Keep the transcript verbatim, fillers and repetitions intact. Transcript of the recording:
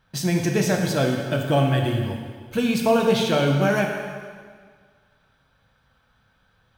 Listening to this episode of Gone Medieval. Please follow this show wherever...